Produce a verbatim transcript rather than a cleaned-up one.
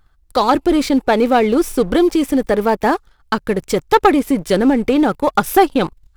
Corporation పనివాళ్ళు శుభ్రం చేసిన తర్వాత అక్కడ చెత్త పడేసే జనమంటే నాకు అసహ్యం.